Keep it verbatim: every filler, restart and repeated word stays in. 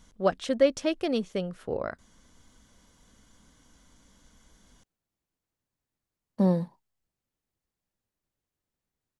What should they take anything for? 응.